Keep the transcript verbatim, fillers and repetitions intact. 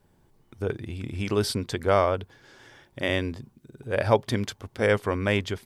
that he, he listened to God, and that helped him to prepare for a major